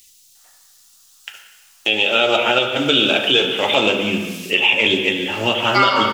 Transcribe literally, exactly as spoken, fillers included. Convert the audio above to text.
يعني انا انا بحب الاكل بصراحه لذيذ، الح- ال- اللي هو فاهمه